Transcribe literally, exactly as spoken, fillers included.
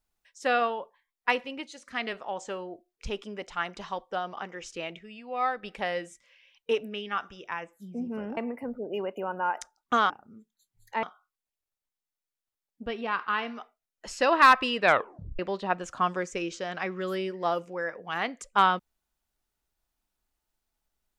So I think it's just kind of also taking the time to help them understand who you are, because it may not be as easy mm-hmm. for them. I'm completely with you on that. Um, I- but yeah, I'm so happy that we're able to have this conversation. I really love where it went. Um,